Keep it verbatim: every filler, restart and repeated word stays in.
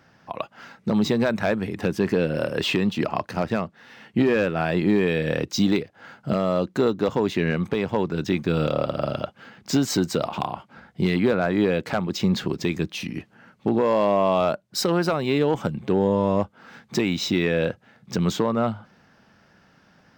好了，那我们先看台北的这个选举哈，好像越来越激烈，呃，各个候选人背后的这个支持者哈，也越来越看不清楚这个局。不过社会上也有很多这一些怎么说呢？